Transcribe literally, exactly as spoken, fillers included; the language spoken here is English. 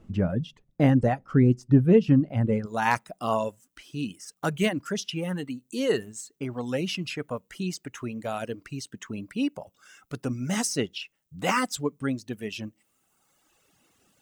judged, and that creates division and a lack of peace. Again, Christianity is a relationship of peace between God and peace between people. But the message, that's what brings division.